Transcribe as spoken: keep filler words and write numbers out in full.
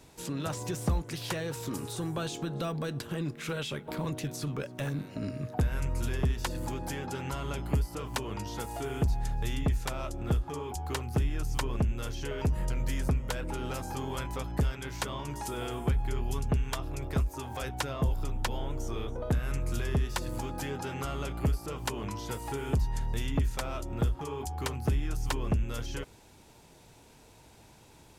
Lass dir's ordentlich helfen, zum Beispiel dabei deinen Trash-Account hier zu beenden. Endlich wurde dir dein allergrößter Wunsch erfüllt. Eve hat ne Hook und sie ist wunderschön. In diesem Battle hast du einfach keine Chance. Wacke Runden machen kannst du weiter auch in Bronze. Endlich wurde dir dein allergrößter Wunsch erfüllt. Eve hat ne Hook und sie ist wunderschön.